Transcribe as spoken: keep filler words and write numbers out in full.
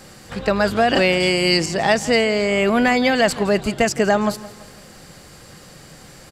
Un poquito más barato. Pues hace un año las cubetitas que damos